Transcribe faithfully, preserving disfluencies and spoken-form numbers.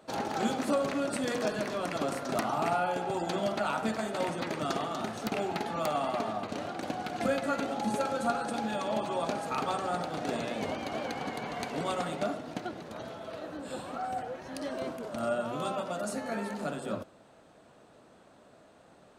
음성근 지휘관장님 만나봤습니다. 아이고, 우영원들 앞에까지 나오셨구나. 슈퍼 울트라. 포획카드도 비싼 거 잘 하셨네요. 저 한 사만 원 하는 건데. 오만 원인가? 아, 음악단마다 색깔이 좀 다르죠.